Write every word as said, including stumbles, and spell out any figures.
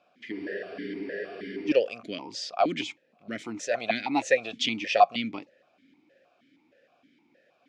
digital inkwells. I would just reference, I mean, I'm not saying to change your shop name, but